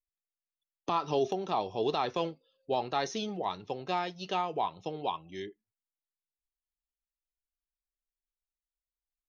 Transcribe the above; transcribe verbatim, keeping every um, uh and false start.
八號風球好大風，黃大仙環鳳街依家橫風橫雨。